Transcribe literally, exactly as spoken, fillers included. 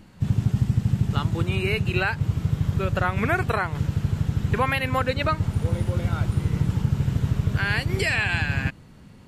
Lampunya ya gila. Tuh terang bener terang. Coba mainin modenya bang. Boleh-boleh aja. Anjay.